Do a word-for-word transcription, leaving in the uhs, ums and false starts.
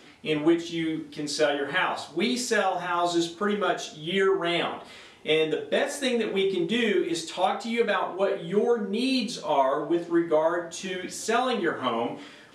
in which you can sell your house. We sell houses pretty much year-round. And the best thing that we can do is talk to you about what your needs are with regard to selling your home.